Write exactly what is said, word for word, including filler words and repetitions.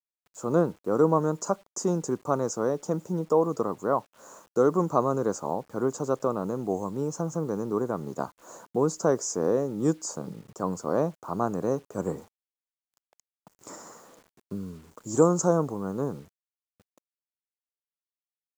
저는 여름하면 탁 트인 들판에서의 캠핑이 떠오르더라고요. 넓은 밤하늘에서 별을 찾아 떠나는 모험이 상상되는 노래랍니다. 몬스타엑스의 뉴튼, 경서의 밤하늘의 별을. 음, 이런 사연 보면은